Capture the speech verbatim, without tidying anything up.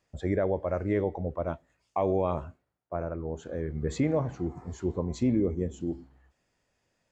conseguir agua para riego como para agua para los eh, vecinos en, su, en sus domicilios y en, su,